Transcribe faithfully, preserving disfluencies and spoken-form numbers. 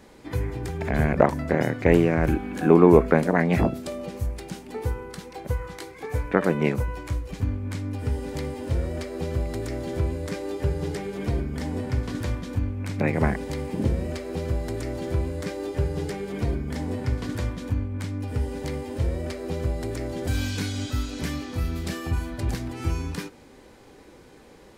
à, đọt à, cây à, lưu lưu được này các bạn nha, rất là nhiều. Đây các bạn.